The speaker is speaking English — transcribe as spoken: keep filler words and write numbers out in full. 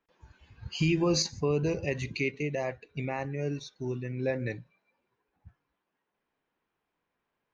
He was further educated at Emmanuel School in London.